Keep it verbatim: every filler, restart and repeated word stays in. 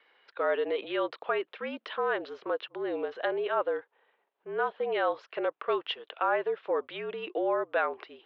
This garden it yields quite three times as much bloom as any other. Nothing else can approach it either for beauty or bounty.